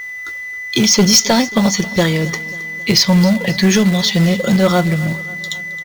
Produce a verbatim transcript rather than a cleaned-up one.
Il se distingue pendant cette période, et son nom est toujours mentionné honorablement.